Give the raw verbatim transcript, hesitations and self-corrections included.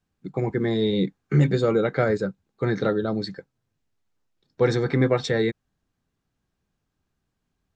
como que me, me empezó a doler la cabeza con el trago y la música. Por eso fue que me parché ahí.